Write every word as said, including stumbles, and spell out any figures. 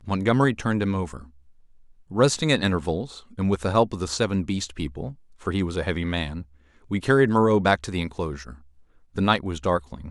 Montgomery turned him over, resting at intervals, and with the help of the seven beast people, for he was a heavy man, we carried Moreau back to the enclosure. The night was darkling,